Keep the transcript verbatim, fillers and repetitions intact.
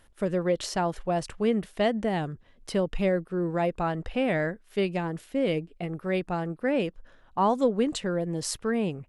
for the rich southwest wind fed them, till pear grew ripe on pear, fig on fig, and grape on grape, all the winter and the spring.